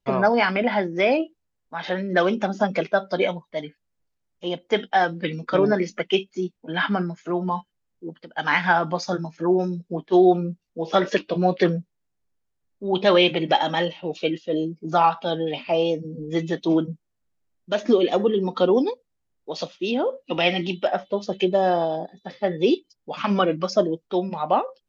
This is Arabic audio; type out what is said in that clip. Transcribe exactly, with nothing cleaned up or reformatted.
اه. ناوي اعملها ازاي، عشان لو انت مثلا كلتها بطريقه مختلفه. هي بتبقى بالمكرونه مم. الاسباجيتي واللحمه المفرومه، وبتبقى معاها بصل مفروم وتوم وصلصه طماطم، وتوابل بقى ملح وفلفل زعتر ريحان زيت زيتون. بسلق الاول المكرونه واصفيها، وبعدين اجيب بقى في طاسه كده، اسخن زيت واحمر البصل والثوم مع بعض.